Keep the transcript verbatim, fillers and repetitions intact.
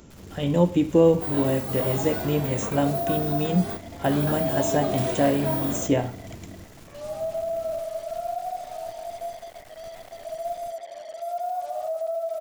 I know People Who Have The exact name as Lam Pin Min, Aliman Hassan and Cai Bixia.